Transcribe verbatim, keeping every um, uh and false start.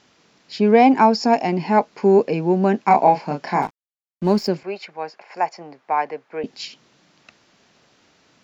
She ran outside and helped pull a woman out of her car, most of which was flattened by the bridge.